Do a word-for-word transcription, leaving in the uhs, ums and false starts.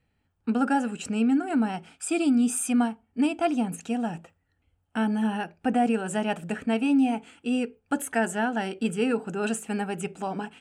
благозвучно именуемая «Серениссимо» на итальянский лад. Она подарила заряд вдохновения и подсказала идею художественного диплома,